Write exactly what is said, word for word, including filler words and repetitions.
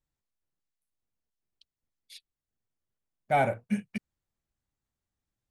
Cara,